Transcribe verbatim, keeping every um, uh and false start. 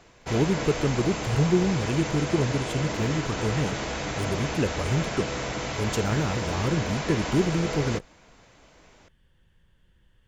Covid பத்தொன்பது திரும்பவும் நிறைய பேருக்கு வந்துருச்சுன்னு கேள்விப்பட்டோன்னே எங்க வீட்ல பயந்துட்டோம். கொஞ்ச நாளா யாரும் வீட்டை விட்டே வெளியே போகல.